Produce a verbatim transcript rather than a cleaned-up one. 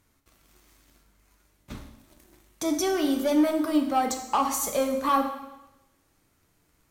Dydw i ddim yn gwybod os yw pawb